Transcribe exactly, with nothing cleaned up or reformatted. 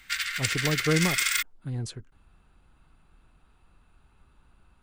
"I should like very much," I answered.